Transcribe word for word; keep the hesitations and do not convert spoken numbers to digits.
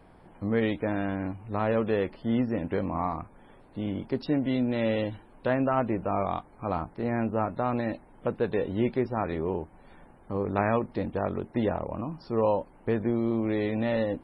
အမေရိကန်လာရောက်တဲ့ခရီးစဉ်အတွင်းမှာဒီကချင်ပြည်နယ်တိုင်းသားဒေသကဟုတ်လားသယံဇာတနဲ့ပတ်သက်တဲ့အရေးကိစ္စတွေကိုဟိုလာရောက်တင်ပြလို့သိရတာပေါ့နော်ဆိုတော့ဘယ်သူတွေနဲ့